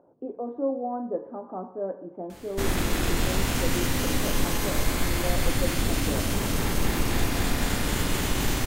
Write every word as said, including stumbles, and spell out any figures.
It also won the Town Council Essential Citizen Service Award after a similar open tender.